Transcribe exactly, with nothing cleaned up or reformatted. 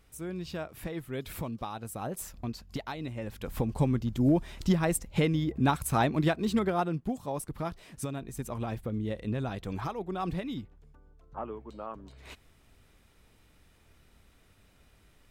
Persönlicher Favorite von Badesalz und die eine Hälfte vom Comedy-Duo, die heißt Henny Nachtsheim und die hat nicht nur gerade ein Buch rausgebracht, sondern ist jetzt auch live bei mir in der Leitung. Hallo, guten Abend, Henny. Hallo, guten Abend.